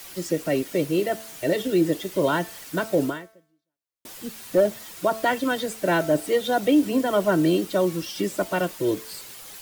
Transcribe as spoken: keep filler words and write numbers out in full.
José Faí Ferreira, ela é juíza titular na comarca de Itã. Boa tarde, magistrada. Seja bem-vinda novamente ao Justiça para Todos.